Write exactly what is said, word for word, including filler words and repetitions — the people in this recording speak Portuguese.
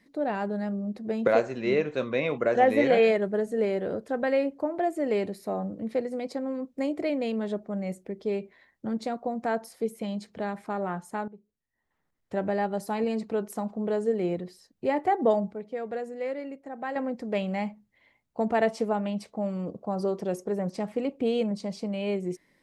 estruturado, né? Muito bem feito. Brasileiro também, o brasileiro. Brasileiro, brasileiro. Eu trabalhei com brasileiro só. Infelizmente, eu não, nem treinei meu japonês, porque não tinha contato suficiente para falar, sabe? Trabalhava só em linha de produção com brasileiros. E é até bom, porque o brasileiro, ele trabalha muito bem, né? Comparativamente com, com as outras, por exemplo, tinha filipino, tinha chineses.